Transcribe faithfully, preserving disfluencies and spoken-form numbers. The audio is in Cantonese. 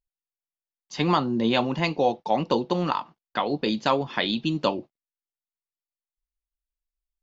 請問你有無聽過港島東南九鼻洲喺邊度